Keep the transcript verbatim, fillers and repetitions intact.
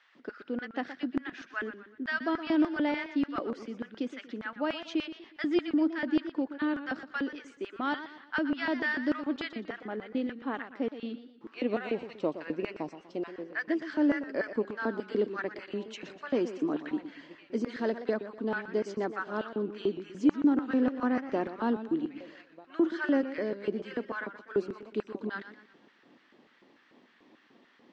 کښتونه تخریب نه شول. د بامیانو ولایت یوه اوسېدونکې سکینه وایي چې ځینې معتادین کوکنار د خپل استعمال او یا د دروغجنې درملنې لپاره کوي. دلته خلک کوکنار د دې لپاره کوي چې خپله استعمال کړي. ځینې خلک بیا کوکنار د سینه بغل غوندې د ځینو ناروغیو لپاره درمل بولي. نور خلک د دې لپاره په خپلو ځمکو کې کوکنار